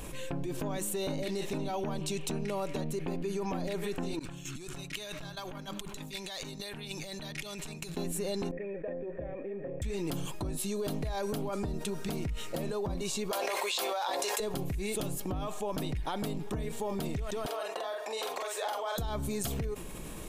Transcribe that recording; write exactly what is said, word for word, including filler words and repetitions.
Before I say anything, I want you to know that baby, you're my everything. You're the girl that I wanna put a finger in the ring, and I don't think there's anything that will come in between. Cause you and I, we were meant to be. Hello, Wadishiba, no kushiwa at the table feet. So smile for me, I mean pray for me. Don't, don't doubt me, cause our love is real.